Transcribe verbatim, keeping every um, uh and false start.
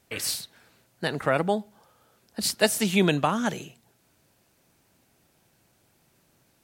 Isn't that incredible? That's, that's the human body.